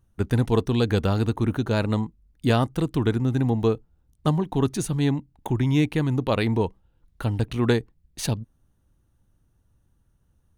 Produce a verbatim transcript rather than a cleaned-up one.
നഗരത്തിന് പുറത്തുള്ള ഗതാഗതക്കുരുക്ക് കാരണം യാത്ര തുടരുന്നതിന് മുമ്പ് നമ്മൾ കുറച്ച് സമയം കുടുങ്ങിയേക്കാം എന്ന് പറയുമ്പോ കണ്ടക്ടറുടെ ശബ്